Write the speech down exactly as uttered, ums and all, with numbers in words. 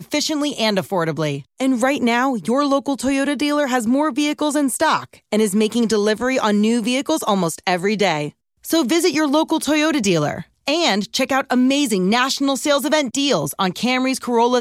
efficiently and affordably. And right now, your local Toyota dealer has more vehicles in stock and is making delivery on new vehicles almost every day. So visit your local Toyota dealer and check out amazing national sales event deals on Camrys, Corollas,